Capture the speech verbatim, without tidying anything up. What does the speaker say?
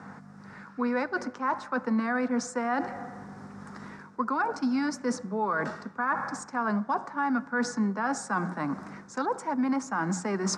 Were you able to catch what the narrator said? We're going to use this board to practice telling what time a person does something. So let's have Minasan say this